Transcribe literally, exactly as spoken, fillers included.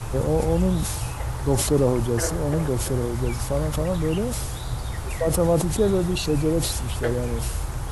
E, o onun doktora hocası, onun doktora hocası falan falan böyle matematikte böyle bir şecere çizmişler yani.